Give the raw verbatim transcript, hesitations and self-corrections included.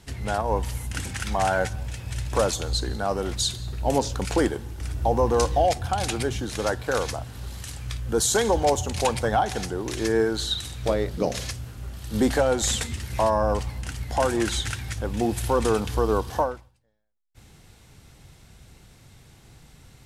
now of my presidency, now that it's almost completed, although there are all kinds of issues that I care about, the single most important thing I can do is play golf. Because our parties have moved further and further apart.